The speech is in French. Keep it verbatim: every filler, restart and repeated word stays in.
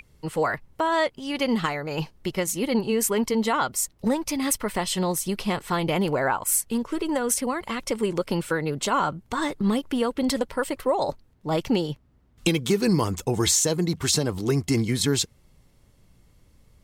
for. But you didn't hire me because you didn't use LinkedIn Jobs. LinkedIn has professionals you can't find anywhere else, including those who aren't actively looking for a new job, but might be open to the perfect role, like me. In a given month, over seventy percent of LinkedIn users